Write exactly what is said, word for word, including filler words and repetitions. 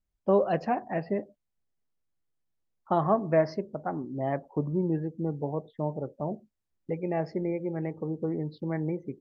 तो अच्छा ऐसे, हाँ हाँ, वैसे पता मैं खुद भी म्यूजिक में बहुत शौक रखता हूँ, लेकिन ऐसी नहीं है कि मैंने कभी कोई इंस्ट्रूमेंट नहीं सीखा।